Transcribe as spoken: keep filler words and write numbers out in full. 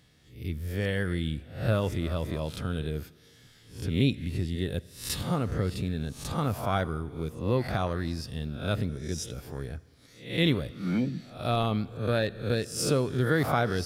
a very healthy, healthy alternative to meat, because you get a ton of protein and a ton of fiber with low calories and nothing but good stuff for you. Anyway, um, but but so they're very fibrous.